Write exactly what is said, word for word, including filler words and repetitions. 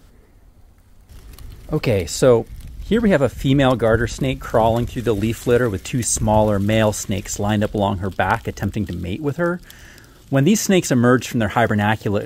Okay, so here we have a female garter snake crawling through the leaf litter with two smaller male snakes lined up along her back attempting to mate with her. When these snakes emerge from their hibernacula